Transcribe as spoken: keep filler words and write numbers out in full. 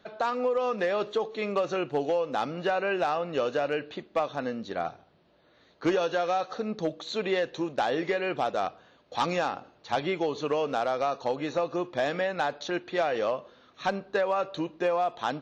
땅으로 내어 쫓긴 것을 보고 남자를 낳은 여자를 핍박하는지라. 그 여자가 큰 독수리의 두 날개를 받아 광야 자기 곳으로 날아가 거기서 그 뱀의 낯을 피하여 한 때와 두 때와 반